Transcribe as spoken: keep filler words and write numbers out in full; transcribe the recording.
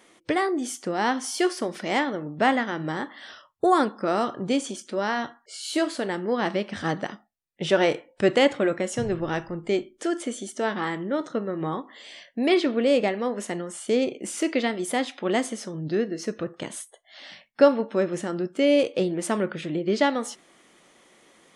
plein d'histoires sur son frère, donc Balarama, ou encore des histoires sur son amour avec Radha. J'aurai peut-être l'occasion de vous raconter toutes ces histoires à un autre moment, mais je voulais également vous annoncer ce que j'envisage pour la saison deux de ce podcast. Comme vous pouvez vous en douter, et il me semble que je l'ai déjà mentionné,